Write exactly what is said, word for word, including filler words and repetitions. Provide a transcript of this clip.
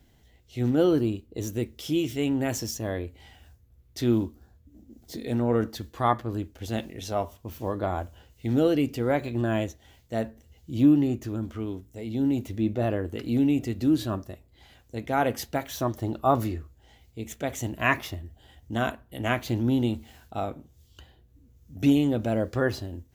Humility is the key thing necessary to, to in order to properly present yourself before God. Humility to recognize that you need to improve, that you need to be better, that you need to do something, that God expects something of you. He expects an action, not an action meaning uh, being a better person,